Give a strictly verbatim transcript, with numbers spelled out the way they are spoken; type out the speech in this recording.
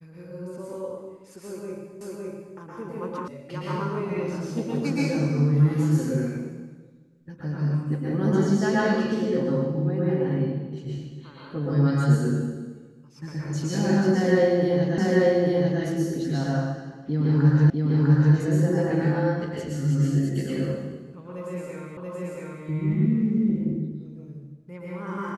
うーん、そう、すごいすごい、あの、でも、ま、ちょっと山の上ですしね。そうだと思います。だから、でも同じ時代を生きてると思えないはい。と思います。なんか違う確かに。時代に時代に働き尽くしたようなかんような感じがするんじゃないかなって想像するんですけど。そうですよね。うーん。うん。でも、まあ